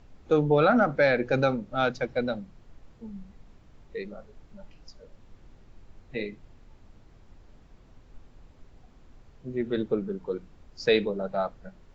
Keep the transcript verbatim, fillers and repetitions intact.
तो बोला ना पैर, कदम, अच्छा कदम। हम्म, सही बात है। अच्छा, ठीक। जी बिल्कुल बिल्कुल, सही बोला था आपने।